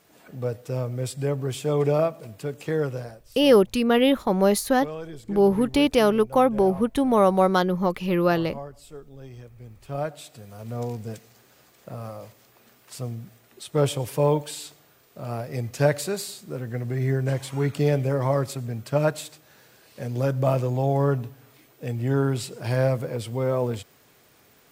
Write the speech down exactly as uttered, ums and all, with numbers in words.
এই অতিমাৰীৰ সময়ছোৱাত বহুতেই তেওঁলোকৰ বহুতো মৰমৰ মানুহক হেৰুৱালে। Special folks uh, in Texas that are going to be here next weekend, their hearts have been touched and led by the Lord, and yours have as well as